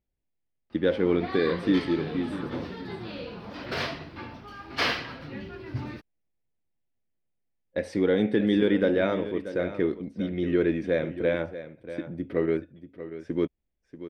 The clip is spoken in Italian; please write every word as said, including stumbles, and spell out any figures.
Ti piace volentieri? Sì, sì, l'ho visto. È sicuramente il migliore italiano, forse anche il migliore di sempre, eh? Sì, di proprio, si può